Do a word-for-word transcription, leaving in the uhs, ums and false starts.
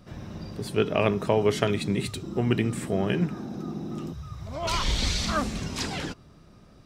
Das wird Arenkau wahrscheinlich nicht unbedingt freuen.